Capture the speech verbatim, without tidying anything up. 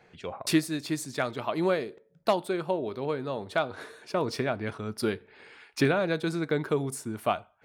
就好。其实其实这样就好，因为到最后我都会那种像像我前两天喝醉，简单来讲就是跟客户吃饭，